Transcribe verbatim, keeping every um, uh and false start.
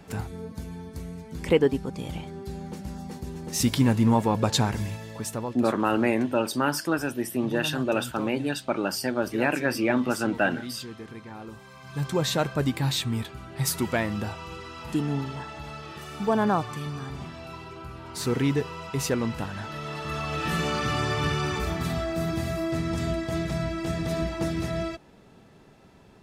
Credo di potere. Si china di nuovo a baciarmi. Normalment, els mascles es distingeixen de les femelles per les seves llargues i amples antenes. La tua sciarpa di cashmere è stupenda. Di nulla. Buonanotte, Emmanuel. Sorride e si allontana.